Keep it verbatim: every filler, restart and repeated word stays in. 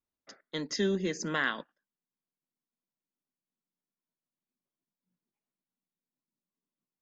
into his mouth.